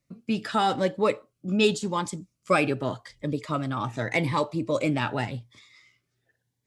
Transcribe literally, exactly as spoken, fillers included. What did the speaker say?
become, like, what made you want to write a book and become an author and help people in that way?